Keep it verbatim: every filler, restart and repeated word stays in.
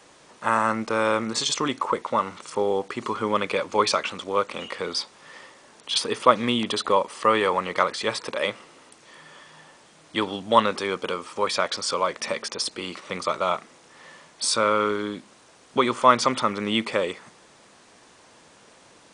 and um, this is just a really quick one for people who want to get voice actions working, because just if, like me, you just got Froyo on your Galaxy S today, you'll want to do a bit of voice actions, so like text to speak, things like that. So what you'll find sometimes in the U K,